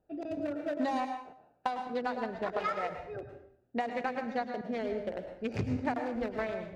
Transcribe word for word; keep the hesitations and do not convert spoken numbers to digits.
No, you're not going to jump on the bed. No, you're not going to jump in here either. You can go in your brain.